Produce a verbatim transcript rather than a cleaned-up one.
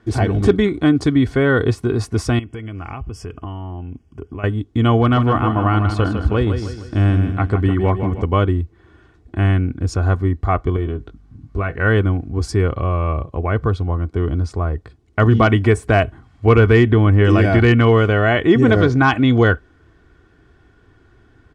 Entitlement. To be and to be fair, it's the it's the same thing in the opposite. Um, like you know, whenever, whenever I'm around, around a certain place, place and I could be walking with the buddy, and it's a heavily populated black area, then we'll see a a, a white person walking through, and it's like everybody yeah. gets that. What are they doing here? Like, yeah. do they know where they're at? Even yeah. if it's not anywhere.